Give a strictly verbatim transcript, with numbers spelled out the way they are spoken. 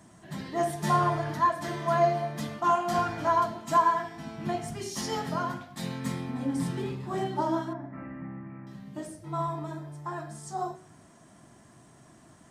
This moment has been waiting for a long, long time. Makes me shiver, makes me quiver. This moment I'm so